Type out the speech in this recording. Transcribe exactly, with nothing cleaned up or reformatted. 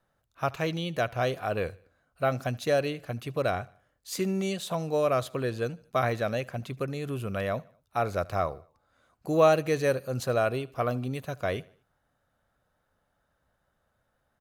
हाथाइनि दाथाय आरो रांखान्थियारि खान्थिफोरा चीननि संग राजफोलेरजों बाहायजानाय खान्थिफोरनि रुजुनायाव आरजाथाव, गुवार गेजेर ओनसोलारि फालांगिनि थाखाय।